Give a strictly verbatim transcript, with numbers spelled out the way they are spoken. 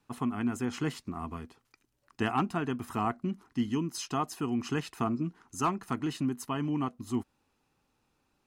von einer sehr schlechten Arbeit. Der Anteil der Befragten, die Junts Staatsführung schlecht fanden, sank verglichen mit zwei Monaten so